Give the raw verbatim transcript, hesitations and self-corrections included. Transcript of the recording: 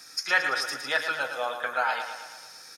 Sgiliad yw astudiaeth flynyddol Gymraeg.